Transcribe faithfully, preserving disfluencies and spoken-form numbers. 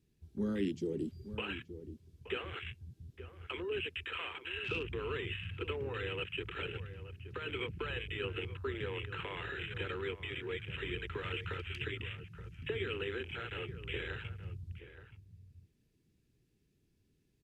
Where are you, Jordy? Where what? are you, Jordy? Gone. Gone. I'm allergic to cops. So is Maurice. But don't worry, I left you a present. Friend of a friend deals in pre-owned cars. Got a real beauty waiting for you in the garage across the street. Take it or leave it. I don't care.